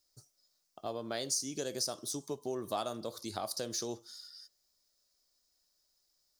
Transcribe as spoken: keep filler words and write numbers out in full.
Aber mein Sieger der gesamten Super Bowl war dann doch die Halftime-Show